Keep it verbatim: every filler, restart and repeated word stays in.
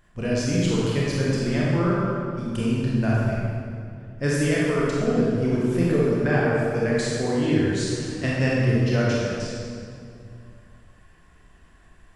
But as these were kinsmen to the emperor, he gained nothing. As the emperor told him he would think over the matter for the next four years and then give judgment.